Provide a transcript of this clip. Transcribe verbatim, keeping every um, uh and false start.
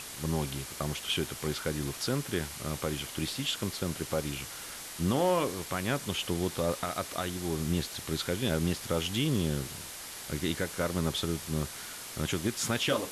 многие, потому что все это происходило в центре Парижа, в туристическом центре Парижа. Но понятно, что вот о, о, о его месте происхождения, о месте рождения, и как Кармен абсолютно четко говорит, сначала